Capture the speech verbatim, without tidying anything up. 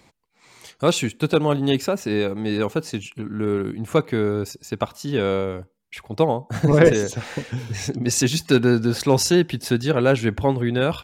Ah, je suis totalement aligné avec ça, c'est, mais en fait, c'est le, une fois que c'est parti, euh, je suis content. Hein. Ouais, c'est ça. Mais c'est juste de, de se lancer et puis de se dire, là, je vais prendre une heure